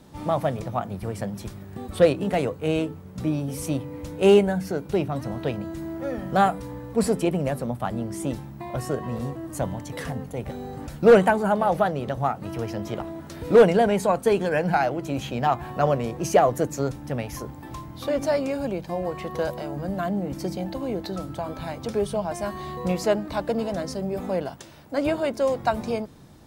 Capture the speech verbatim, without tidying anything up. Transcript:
冒犯你的话，你就会生气。所以应该有 A、B、C。A 呢是对方怎么对你，嗯，那不是决定你要怎么反应 C， 而是你怎么去看这个。如果你当时他冒犯你的话，你就会生气了。如果你认为说这个人还无理取闹，那么你一笑置之就没事。所以在约会里头，我觉得，哎，我们男女之间都会有这种状态。就比如说，好像女生她跟一个男生约会了，那约会之后当天